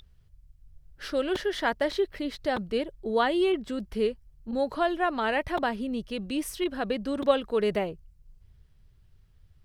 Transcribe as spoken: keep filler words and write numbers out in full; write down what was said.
ষোলোশো সাতাশি খ্রিষ্টাব্দের ওয়াইয়ের যুদ্ধে মুঘলরা মারাঠা বাহিনীকে বিশ্রীভাবে দুর্বল করে দেয়।